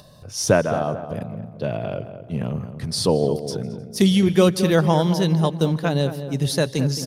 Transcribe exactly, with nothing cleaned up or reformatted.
set up and uh, you know consult. And so you would go to their homes and help them kind of either set things